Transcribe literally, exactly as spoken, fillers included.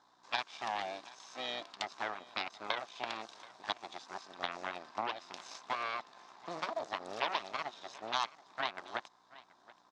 actually see this very fast motion. You have to just listen to my annoying voice and stop. And that is annoying. That is just not